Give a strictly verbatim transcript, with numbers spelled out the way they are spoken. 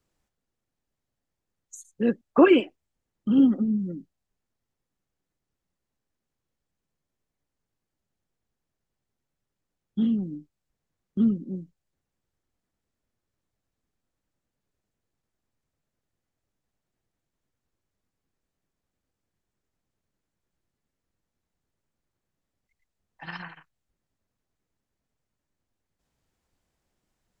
すっごい、うんうん。うん。うんうん。あ